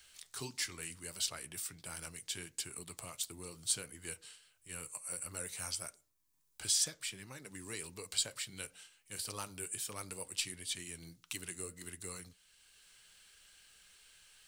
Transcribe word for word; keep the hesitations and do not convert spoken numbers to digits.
culturally we have a slightly different dynamic to, to other parts of the world, and certainly the you know America has that perception. It might not be real, but a perception that you know it's the land of, it's the land of opportunity, and give it a go, give it a go. And